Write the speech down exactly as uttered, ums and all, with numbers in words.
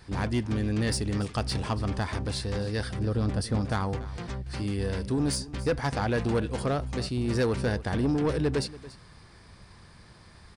العديد من الناس اللي ما لقاتش الحظ نتاعها باش ياخذ الاورينتاسيون تاعو في تونس يبحث على دول اخرى باش يزاول فيها التعليم والا باش